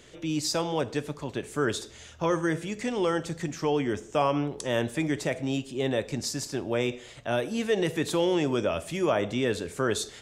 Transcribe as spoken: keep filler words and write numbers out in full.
be somewhat difficult at first. However, if you can learn to control your thumb and finger technique in a consistent way, uh, even if it's only with a few ideas at first,